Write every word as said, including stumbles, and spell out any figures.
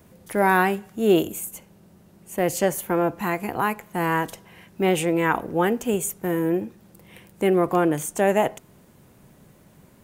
dry yeast. So it's just from a packet like that, measuring out one teaspoon. Then we're going to stir that